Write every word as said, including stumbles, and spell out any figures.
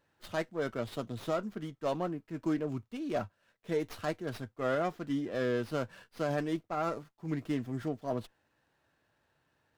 træk, hvor jeg gør sådan og sådan, fordi dommerne kan gå ind og vurdere, kan et træk lade sig gøre, fordi øh, så, så han ikke bare kommunikerer information frem og